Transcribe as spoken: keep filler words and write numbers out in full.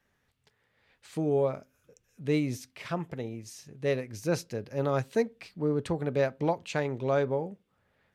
for these companies that existed. And I think we were talking about Blockchain Global